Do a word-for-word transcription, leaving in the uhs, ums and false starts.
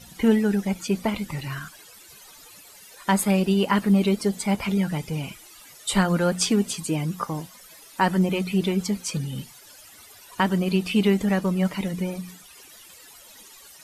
들노루같이 따르더라. 아사엘이 아브넬을 쫓아 달려가되 좌우로 치우치지 않고 아브넬의 뒤를 쫓으니 아브넬이 뒤를 돌아보며 가로되